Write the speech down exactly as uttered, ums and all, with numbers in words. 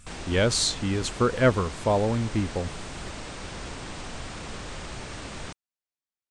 Yes, he is forever following people.